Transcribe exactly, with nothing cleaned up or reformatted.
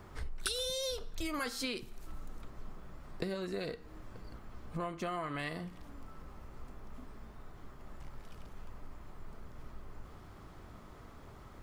Eee! Give me my shit. The hell is that? From John, man.